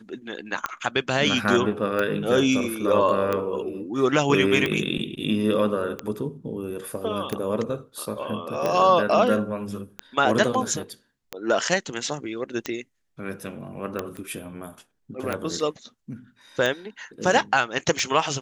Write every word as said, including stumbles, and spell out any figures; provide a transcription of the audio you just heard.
إن حبيبها إن يجي. حاببها يجي يعترف أي لها بقى آه، وي... ويقول لها will you marry me. ويقعد على ركبته ويرفع لها كده آه وردة، صح انت كده؟ آه ده ده آه المنظر. ما ده وردة ولا المنظر. خاتم؟ لا خاتم يا صاحبي، وردة إيه؟ خاتم. وردة ما بتجيبش همها، انت هبل. بالظبط. فاهمني. فلا انت مش ملاحظ